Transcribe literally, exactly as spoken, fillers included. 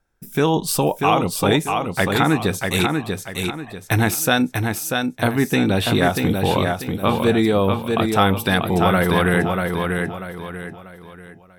feel so feel out of place. So out of place. I kind of just, I kind of just, I kind of just, and I sent, and I sent everything that she asked me for, a video, a timestamp of what I ordered, what I ordered, what I ordered, what I ordered.